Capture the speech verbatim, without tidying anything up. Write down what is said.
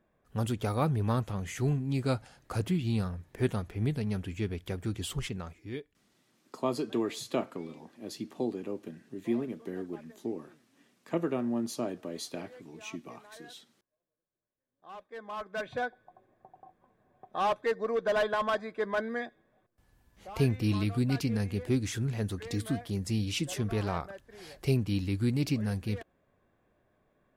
nganzo kyaga mimang tang shung niga kadu yiyang pyo-dang pimi-da nyamdu yuebe gyabgyo-ki sungshi nang yu. Closet door stuck a little as he pulled it open, revealing a bare wooden floor, covered on one side by a stack of old shoe boxes. आपके मार्गदर्शक, आपके गुरु दलाई लामा जी के मन में Tengdi Ligui Neti Nange Pyoge Shunul Hanzo Ki Tiksu Genzi Yishi Chunpe La. Tengdi Ligui Neti Nange